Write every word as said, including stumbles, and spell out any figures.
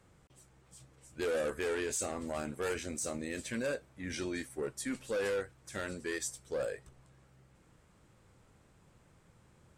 There are various online versions on the internet, usually for two-player, turn-based play.